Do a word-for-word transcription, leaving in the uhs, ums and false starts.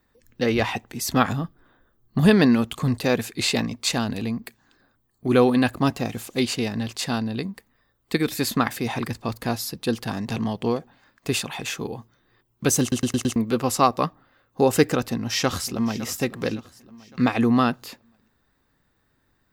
لأي أحد بيسمعها. مهم إنه تكون تعرف إيش يعني تشانلينج، ولو إنك ما تعرف أي شيء عن التشانلينج تقدر تسمع في حلقة بودكاست سجلتها عن هالموضوع تشرح إيش هو. بس التشانلينج ببساطة هو فكرة إنه الشخص لما يستقبل معلومات